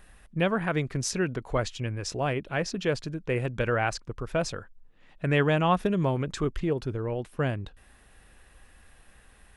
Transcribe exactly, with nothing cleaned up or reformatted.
Never having considered the question in this light, I suggested that they had better ask the professor, and they ran off in a moment to appeal to their old friend.